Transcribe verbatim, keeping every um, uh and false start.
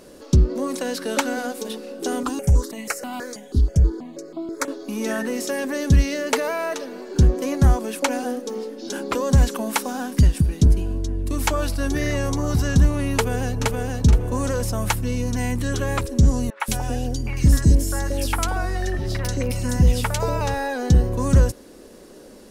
Muitas garrafas, também tem saia. E andei sempre embriagada. Tem novas pratas, todas com facas para ti. Tu foste a minha musa do inverno. Coração frio, nem derrete no inferno. Isso te satisfaz, isso te satisfaz.